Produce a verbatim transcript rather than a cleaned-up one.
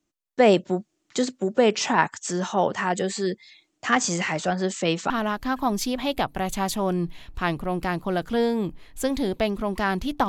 被不就是不被 track 之后，它就是它其实还算是非法ภาระค่าครองชีพให้กับประชาชนผ่านโครงการคนละครึ่งซึ่งถือเป็นโครงการที่